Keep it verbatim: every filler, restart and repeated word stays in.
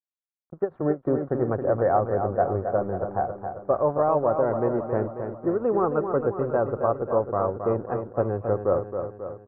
just redo pretty much every algorithm that we've done in the past. But overall, while there are many trends, you really want to look for the thing that is about to go viral, gain exponential growth.